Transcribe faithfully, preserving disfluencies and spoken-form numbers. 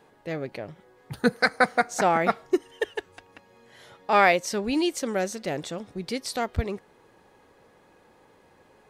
There we go. Sorry. All right, so we need some residential. We did start putting...